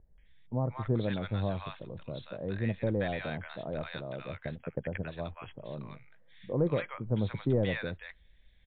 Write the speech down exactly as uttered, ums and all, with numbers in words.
Markku Silvennoisen haastattelussa, että ei siinä peliaikana sitä ajattele oikeastaan, että ketä siellä vastassa on. Oliko semmoista tiedot,